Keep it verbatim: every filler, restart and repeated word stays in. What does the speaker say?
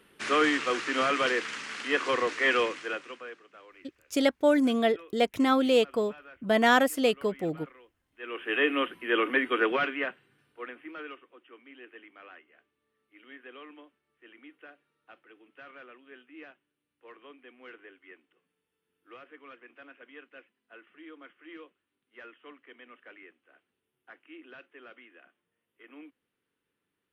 Soy Faustino Álvarez, viejo rockero de la tropa de protagonistas. ചിലപ്പോൾ നിങ്ങൾ ലക്നൌവിലേക്കോ ബനാറസിലേക്കോ പോകും. De los serenos y de los médicos de guardia por encima de los ocho mil del Himalaya. Y Luis del Olmo se limita a preguntarle a la luz del día por dónde muerde el viento. Lo hace con las ventanas abiertas al frío más frío y al sol que menos calienta. Aquí late la vida en un